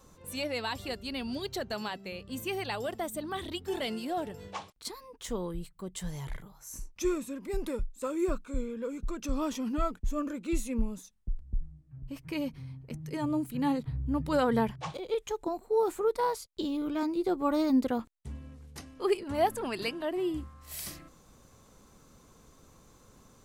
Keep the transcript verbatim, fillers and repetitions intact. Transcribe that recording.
Si es de Baggio, tiene mucho tomate. Y si es de la huerta, es el más rico y rendidor. ¿Chancho o bizcocho de arroz? Che, serpiente, ¿sabías que los bizcochos Baggio Snack son riquísimos? Es que estoy dando un final, no puedo hablar. Hecho con jugo de frutas y blandito por dentro. Uy, ¿me das un Belén, Gordi?